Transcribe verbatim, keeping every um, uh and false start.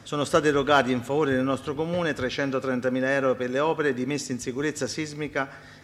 Sono stati erogati in favore del nostro Comune trecentotrentamila euro per le opere di messa in sicurezza sismica